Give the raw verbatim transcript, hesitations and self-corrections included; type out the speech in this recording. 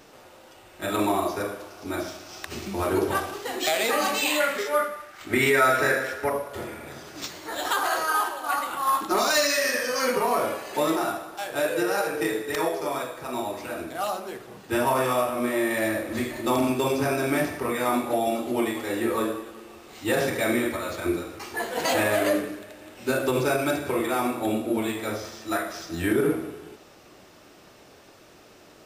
Eller maser mest på allihopa. Vi har sett sport. Nej, det var ju bra. Och den här. Det där är till. Det är också ett kanalskämt. Ja, det är cool. Det har att göra med... De, de sänder mest program om olika djur. Jessica är med på det här skämtet. De, de sänder mest program om olika slags djur.